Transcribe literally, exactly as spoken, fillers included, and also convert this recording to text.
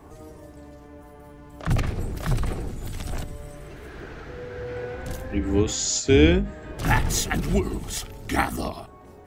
E você... Bats and wolves, gather.